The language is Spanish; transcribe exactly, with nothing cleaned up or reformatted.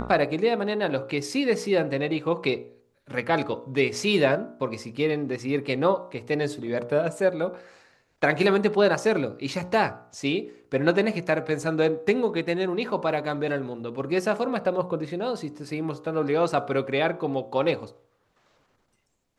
para que el día de mañana los que sí decidan tener hijos, que recalco, decidan, porque si quieren decidir que no, que estén en su libertad de hacerlo, tranquilamente pueden hacerlo y ya está, ¿sí? Pero no tenés que estar pensando en, tengo que tener un hijo para cambiar el mundo, porque de esa forma estamos condicionados y seguimos estando obligados a procrear como conejos.